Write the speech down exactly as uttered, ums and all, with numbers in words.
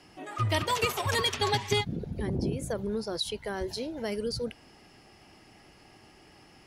कर दूंगी सोन नित मच्चे। हाँ जी, सब नूं सत श्री अकाल जी। वाहिगुरू सूट